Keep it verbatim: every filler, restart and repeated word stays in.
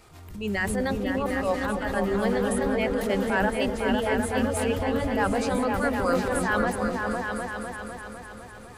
Binasa ng King of Talk ang katanungan ng isang netizen para kay Julian Sanchez kung handa ba siyang mag-perform kasama sa